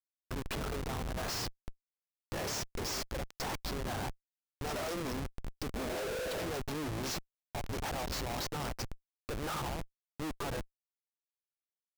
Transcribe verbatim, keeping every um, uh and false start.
completely wrong with us. This is spectacular. Not only did we make use of the adults last night, but now we've got a